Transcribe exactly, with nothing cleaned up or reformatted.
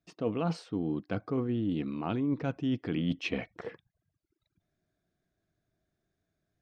sto vlasů takový malinkatý klíček.